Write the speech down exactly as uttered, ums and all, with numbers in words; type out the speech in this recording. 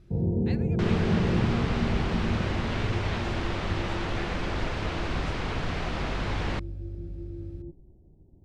I think it